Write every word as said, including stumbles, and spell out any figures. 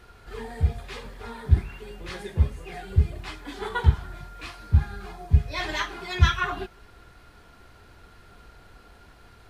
Yan, malapit din ang makahabot.